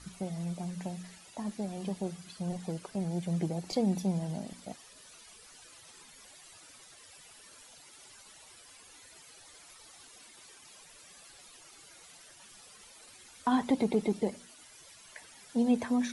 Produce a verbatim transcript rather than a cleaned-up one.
自然当中，大自然就会无形的回馈你一种比较镇静的能量。啊，对对对对对，因为他们说